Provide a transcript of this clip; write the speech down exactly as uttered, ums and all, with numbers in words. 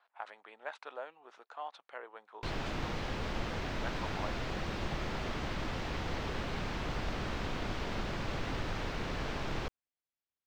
Having been left alone with the Carter Periwinkles, went away.